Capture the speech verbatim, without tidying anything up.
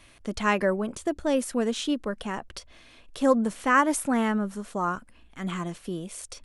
The tiger went to the place where the sheep were kept, killed the fattest lamb of the flock, and had a feast.